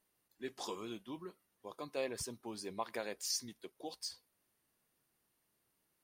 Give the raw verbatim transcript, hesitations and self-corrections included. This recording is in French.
L'épreuve de double voit quant à elle s'imposer Margaret Smith Court.